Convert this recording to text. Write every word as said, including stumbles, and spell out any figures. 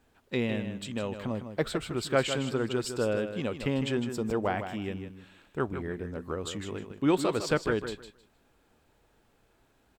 and, you know, kind of like excerpts from discussions that are just, uh, you know, tangents, and they're wacky, and they're weird, and they're gross usually. We also have a separate